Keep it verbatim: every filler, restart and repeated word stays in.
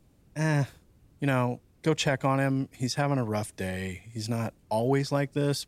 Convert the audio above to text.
eh, you know, go check on him. He's having a rough day. He's not always like this,